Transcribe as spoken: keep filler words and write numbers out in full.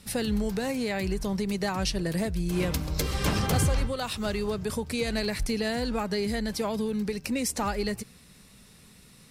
فالمبايع لتنظيم داعش الإرهابي. الصليب الأحمر يوبخ كيان الاحتلال بعد إهانة عضو بالكنيست عائلة